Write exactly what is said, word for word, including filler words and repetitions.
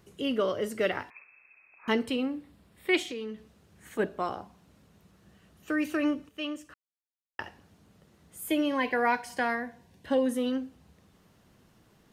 Eagle is good at hunting, fishing, football. Three th things at singing like a rock star, posing,